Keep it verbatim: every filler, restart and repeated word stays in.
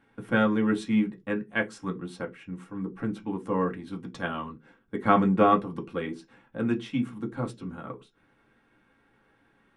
The family received an excellent reception from the principal authorities of the town, the commandant of the place, and the chief of the custom house.